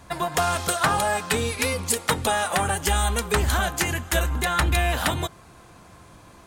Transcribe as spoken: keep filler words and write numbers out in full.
बात आएगी इज्जत पे और जान भी हाजिर कर देंगे हम।